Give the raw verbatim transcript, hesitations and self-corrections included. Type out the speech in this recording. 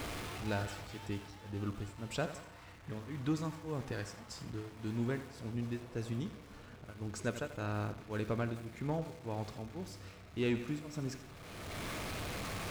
la société qui a développé Snapchat. Et on a eu deux infos intéressantes, de, de nouvelles qui sont venues des États-Unis. Donc Snapchat a dévoilé pas mal de documents pour pouvoir entrer en bourse et il y a eu plusieurs investisseurs